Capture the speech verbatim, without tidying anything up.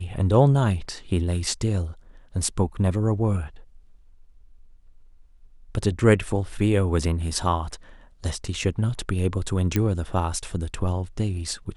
and all night he lay still and spoke never a word. But a dreadful fear was in his heart, lest he should not be able to endure the fast for the twelve days which